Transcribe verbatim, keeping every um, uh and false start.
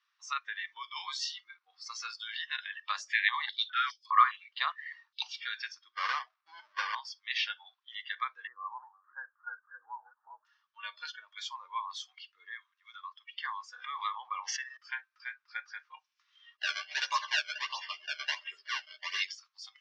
L'enceinte, elle est mono aussi, mais bon, ça, ça se devine. Elle n'est pas stéréo, il n'y a pas de voilà, il n'y a qu'un. La particularité de cet haut-parleur, il balance méchamment. Il est capable d'aller vraiment très très très loin en son. On a presque l'impression d'avoir un son qui peut aller au niveau d'un marteau-piqueur. Hein. Ça peut vraiment balancer très très très très fort. La particularité, enfin, la particularité, on est extrêmement simple.